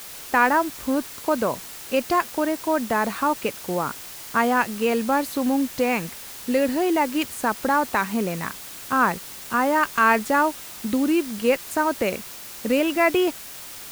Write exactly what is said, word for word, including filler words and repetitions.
ᱛᱟᱲᱟᱢ ᱯᱷᱟᱹᱫ ᱠᱚᱫᱚ ᱮᱴᱟᱜ ᱠᱚᱨᱮ ᱠᱚ ᱫᱟᱨᱦᱟᱣ ᱠᱮᱫ ᱠᱚᱣᱟ ᱾ ᱟᱭᱟᱜ ᱜᱮᱞᱵᱟᱨ ᱥᱩᱢᱩᱝ ᱴᱮᱝᱠ ᱞᱟᱹᱲᱦᱟᱹᱭ ᱞᱟᱹᱜᱤᱫ ᱥᱟᱯᱲᱟᱣ ᱛᱟᱦᱮᱸ ᱞᱮᱱᱟ ᱟᱨ ᱟᱭᱟᱜ ᱟᱨᱡᱟᱣ ᱫᱩᱨᱤᱵᱽ ᱜᱮᱫ ᱥᱟᱣᱛᱮ ᱨᱮᱞᱜᱟᱹᱰᱤ